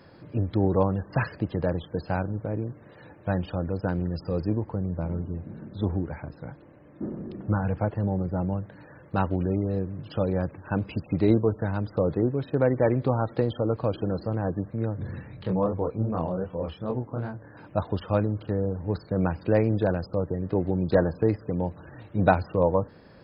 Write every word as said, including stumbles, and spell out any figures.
این دوران سختی که درش به سر میبریم و انشالله زمین سازی بکنیم برای ظهور حضرت. معرفت امام زمان مقوله شاید هم پیچیده‌ای باشه هم ساده‌ای باشه، ولی در این دو هفته انشالله کارشناسان عزیز میان که ما رو با این معارف آشنا بکنن و خوشحالیم که حسن مسئله این جلسات، یعنی دومین جلسه است که ما این بحث رو آغاز